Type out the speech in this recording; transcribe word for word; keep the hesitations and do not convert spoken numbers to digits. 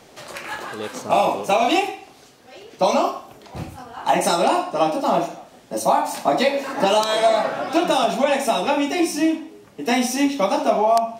Alexandra. Oh, ça va bien? Oui. Ton nom? Alexandra. Alexandra? T'as l'air tout en joie. Laisse faire? OK. T'as l'air euh, tout en joie, Alexandra. Viens ici. Viens ici. Je suis content de te voir.